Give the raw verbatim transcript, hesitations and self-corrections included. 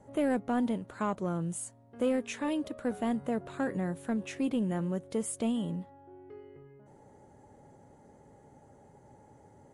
their abundant problems, they are trying to prevent their partner from treating them with disdain.